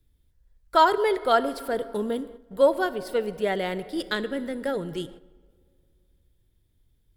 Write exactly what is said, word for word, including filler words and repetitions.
Carmel college for women Goa విశ్వవిద్యాలయానికి అనుబంధంగా ఉంది.